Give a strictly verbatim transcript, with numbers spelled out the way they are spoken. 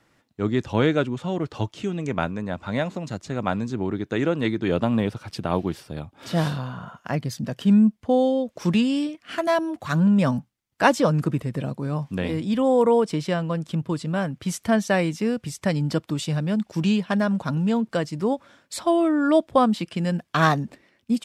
여기에 더해가지고 서울을 더 키우는 게 맞느냐, 방향성 자체가 맞는지 모르겠다, 이런 얘기도 여당 내에서 같이 나오고 있어요. 자, 알겠습니다. 김포, 구리, 하남, 광명까지 언급이 되더라고요. 네. 일 호로 제시한 건 김포지만 비슷한 사이즈, 비슷한 인접 도시 하면 구리, 하남, 광명까지도 서울로 포함시키는 안이